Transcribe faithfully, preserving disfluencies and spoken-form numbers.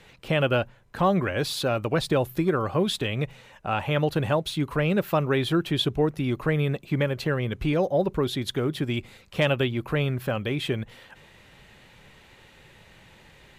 Canada Congress. Uh, the Westdale Theatre hosting uh, Hamilton Helps Ukraine, a fundraiser to support the Ukrainian humanitarian appeal. All the proceeds go to the Canada Ukraine Foundation.